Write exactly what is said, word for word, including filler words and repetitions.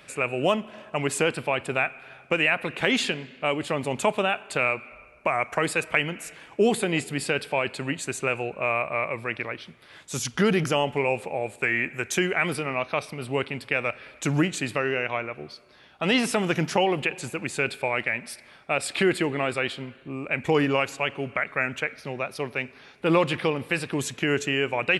level one, and we're certified to that. But the application, uh, which runs on top of that, to uh, process payments, also needs to be certified to reach this level uh, uh, of regulation. So it's a good example of, of the, the two, Amazon and our customers, working together to reach these very, very high levels. And these are some of the control objectives that we certify against. Uh, security organization, employee lifecycle, background checks, and all that sort of thing. The logical and physical security of our data